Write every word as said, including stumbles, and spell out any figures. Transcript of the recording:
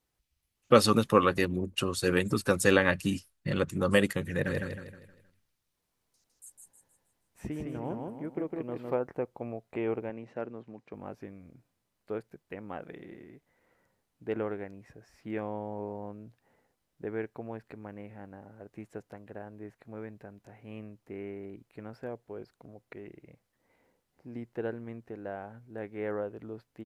Razones por las que muchos eventos cancelan aquí en Latinoamérica en general. Sí, ¿no? Yo creo que nos falta como que organizarnos mucho más en todo este tema de, de la organización, de ver cómo es que manejan a artistas tan grandes, que mueven tanta gente, y que no sea pues como que literalmente la, la guerra de los